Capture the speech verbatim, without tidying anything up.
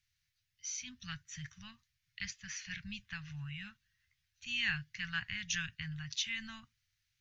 Simpla ciklo estas fermita vojo, tia ke la eĝo en la ĉeno